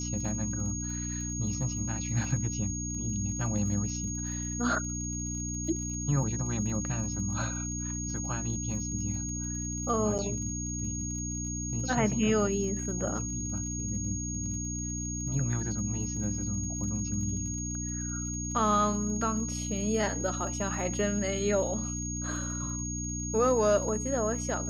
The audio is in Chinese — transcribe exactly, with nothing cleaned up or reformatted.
写在那个你申请大学的那个简历里面，但我也没有写，因为我觉得我也没有干什么，就是花了一天时间过去。对，那还挺有意思的。经历吧，对对对对对。你有没有这种类似的这种活动经历？嗯，当群演的好像还真没有。不过我我记得我小的